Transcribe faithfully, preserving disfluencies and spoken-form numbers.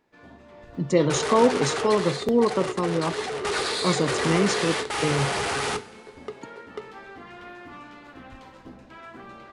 In teleskoop is folle gefoeliger foar ljocht as it minslike oog.